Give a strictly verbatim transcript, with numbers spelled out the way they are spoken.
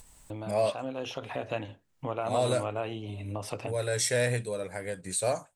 ما- مش اه. عامل اي اشتراك لحاجه تانية، ولا اه امازون لا، ولا اي منصه تانية. ولا شاهد ولا الحاجات دي، صح؟